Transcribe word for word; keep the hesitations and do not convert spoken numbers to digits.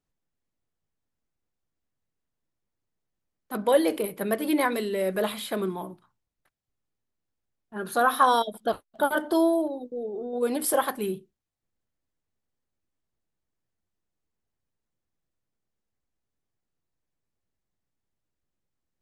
طب بقول لك ايه، طب ما تيجي نعمل بلح الشام النهارده؟ انا بصراحه افتكرته و- ونفسي راحت ليه.